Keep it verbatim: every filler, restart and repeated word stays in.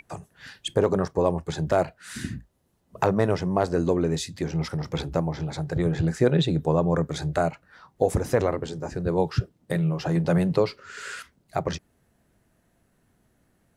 Espero que nos podamos presentar al menos en más del doble de sitios en los que nos presentamos en las anteriores elecciones y que podamos representar, ofrecer la representación de Vox en los ayuntamientos aproximadamente.